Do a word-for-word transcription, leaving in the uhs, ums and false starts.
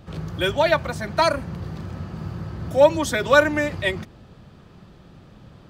Les voy a presentar cómo se duerme en